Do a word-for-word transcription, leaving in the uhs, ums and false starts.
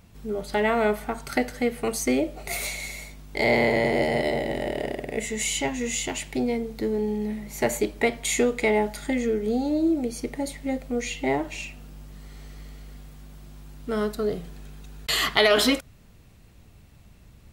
Bon, ça a l'air d'un fard très très foncé. Euh, je cherche, je cherche Peanut Dawn. Ça c'est Pet Show qui a l'air très joli, mais c'est pas celui-là qu'on cherche. Non, attendez. Alors j'ai